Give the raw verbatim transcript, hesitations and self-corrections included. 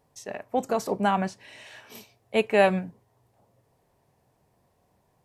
podcastopnames. Ik, um,